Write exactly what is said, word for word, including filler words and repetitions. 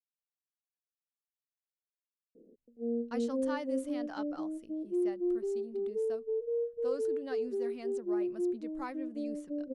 "I shall tie this hand up, Elsie," he said, proceeding to do so. "Those who do not use their hands aright must be deprived of the use of them.